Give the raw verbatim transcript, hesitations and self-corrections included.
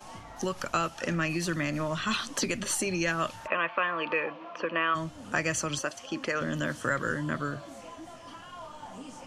look up in my user manual how to get the C D out, and I finally did. So now I guess I'll just have to keep Taylor in there forever and never